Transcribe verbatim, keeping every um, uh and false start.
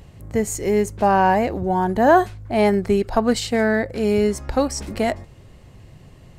This is by Wanda, and the publisher is Post Get.